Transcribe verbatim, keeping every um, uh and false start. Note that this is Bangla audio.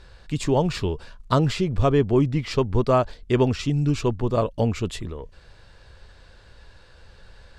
কিছু অংশ আংশিকভাবে বৈদিক সভ্যতা এবং সিন্ধু সভ্যতার অংশ ছিল।